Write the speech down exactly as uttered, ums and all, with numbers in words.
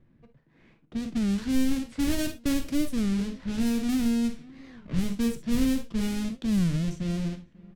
Give my heart up because I've heard enough of this broken games.